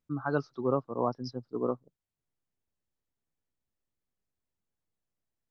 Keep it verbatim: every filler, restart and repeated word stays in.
اهم حاجه الفوتوغرافر، اوعى تنسى الفوتوغرافر.